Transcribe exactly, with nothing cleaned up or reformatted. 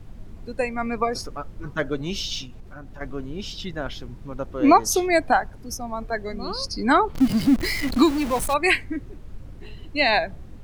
Tutaj mamy właśnie... Antagoniści. Antagoniści naszym, można powiedzieć. No w sumie tak, tu są antagoniści, no. no. Główni bossowie. Nie,